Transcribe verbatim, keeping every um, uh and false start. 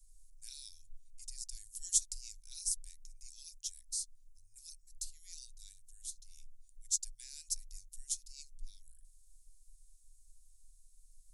Now, it is diversity of aspect in the objects, not material diversity, which demands a diversity of power.